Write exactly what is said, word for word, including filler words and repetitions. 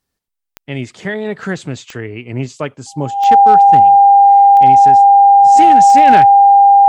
and he's carrying a Christmas tree, and he's like this most chipper thing. And he says, Santa, Santa,